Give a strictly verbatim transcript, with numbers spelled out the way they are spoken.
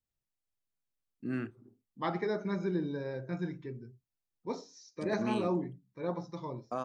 امم. بعد كده تنزل ال... تنزل الكبده. بص، طريقه سهله جميل. قوي، طريقه بسيطه خالص. اه.